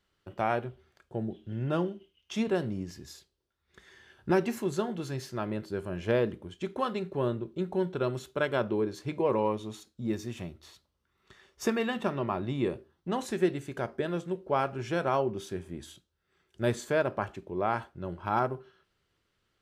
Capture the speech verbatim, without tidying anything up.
comentário como não tiranizes. Na difusão dos ensinamentos evangélicos, de quando em quando encontramos pregadores rigorosos e exigentes. Semelhante anomalia não se verifica apenas no quadro geral do serviço. Na esfera particular, não raro,